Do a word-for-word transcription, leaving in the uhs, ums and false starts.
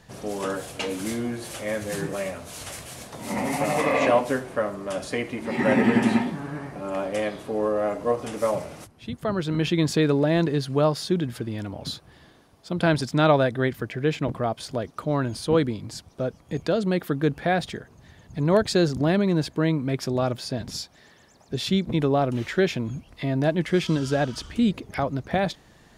for the ewes and their lambs. Uh, shelter from uh, safety from predators uh, and for uh, growth and development. Sheep farmers in Michigan say the land is well suited for the animals. Sometimes it's not all that great for traditional crops like corn and soybeans, but it does make for good pasture. And Nork says lambing in the spring makes a lot of sense. The sheep need a lot of nutrition, and that nutrition is at its peak out in the pasture.